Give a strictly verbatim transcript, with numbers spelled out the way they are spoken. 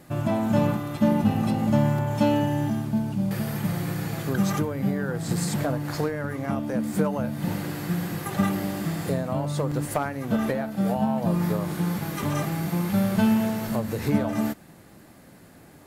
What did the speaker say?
What it's doing here is just kind of clearing out that fillet and also defining the back wall of the of the heel.